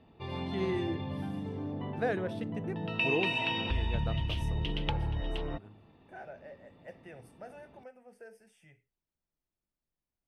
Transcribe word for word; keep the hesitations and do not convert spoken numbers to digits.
Porque, velho, eu achei que tenebroso a adaptação do negócio. Cara, é, é, é tenso. Mas eu recomendo você assistir.